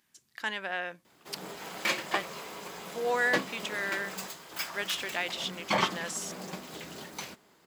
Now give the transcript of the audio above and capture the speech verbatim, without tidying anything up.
kind of a, a for future registered dietitian nutritionists